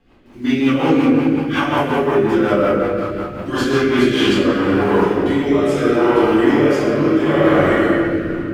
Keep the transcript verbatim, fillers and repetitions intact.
Meaning only how appropriate that percentages are in the world. People outside the world realize how good they are here.